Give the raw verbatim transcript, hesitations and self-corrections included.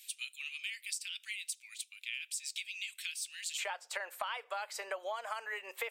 Sportsbook, one of America's top-rated sportsbook apps, is giving new customers a shot to turn five bucks into one hundred fifty